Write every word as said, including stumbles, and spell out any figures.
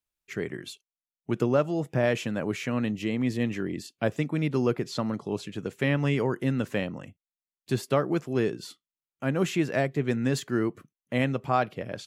traders. With the level of passion that was shown in Jamie's injuries, I think we need to look at someone closer to the family or in the family. To start with Liz. I know she is active in this group and the podcast,